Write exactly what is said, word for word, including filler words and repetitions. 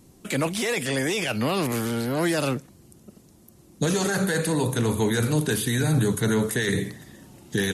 Que no quiere que le digan, ¿no? Voy a... No, yo respeto lo que los gobiernos decidan. Yo creo que, que